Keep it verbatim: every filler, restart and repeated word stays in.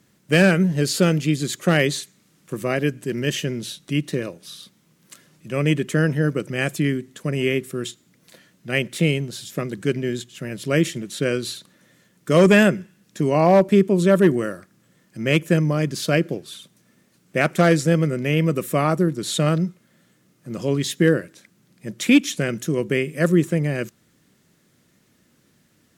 Then his son, Jesus Christ, provided the missions details. You don't need to turn here, but Matthew twenty-eight, verse nineteen, this is from the Good News translation. It says, "Go then to all peoples everywhere and make them my disciples. Baptize them in the name of the Father, the Son, and the Holy Spirit, and teach them to obey everything I have